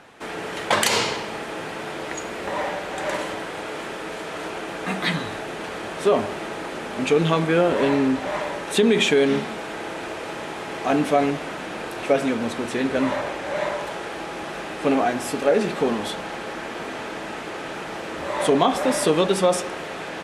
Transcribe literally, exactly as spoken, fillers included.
So, und schon haben wir einen ziemlich schönen Anfang, ich weiß nicht, ob man es gut sehen kann, von einem eins zu dreißig Konus. So machst du es, so wird es was.